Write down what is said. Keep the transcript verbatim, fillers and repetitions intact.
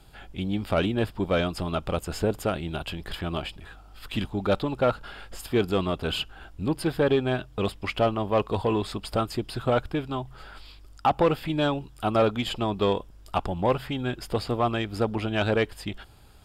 i nimfalinę wpływającą na pracę serca i naczyń krwionośnych. W kilku gatunkach stwierdzono też nucyferynę, rozpuszczalną w alkoholu substancję psychoaktywną, aporfinę, analogiczną do apomorfiny stosowanej w zaburzeniach erekcji